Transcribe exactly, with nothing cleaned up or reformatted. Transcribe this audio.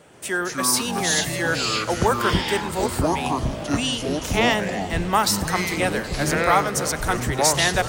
If you're a senior, if you're a worker who didn't vote for me, we can and must come together as a province, as a country, to stand up